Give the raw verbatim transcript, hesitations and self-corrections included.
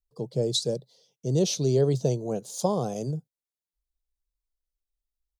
case that initially everything went fine,